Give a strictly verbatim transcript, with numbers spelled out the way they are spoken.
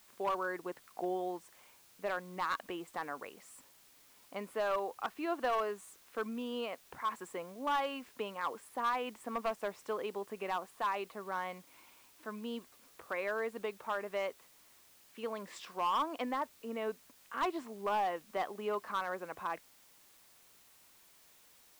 forward with goals that are not based on a race. And so a few of those, for me, processing life, being outside. Some of us are still able to get outside to run. For me, prayer is a big part of it. Feeling strong. And that, you know, I just love that Leo Connor is on a podcast